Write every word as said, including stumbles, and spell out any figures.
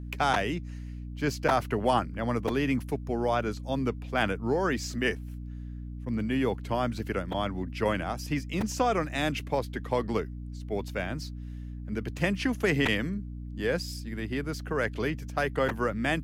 K just after one. Now, one of the leading football writers on the planet, Rory Smith, from the New York Times, if you don't mind, will join us. His insight on Ange Postecoglou, sports fans, and the potential for him, yes, you're going to hear this correctly, to take over at Manchester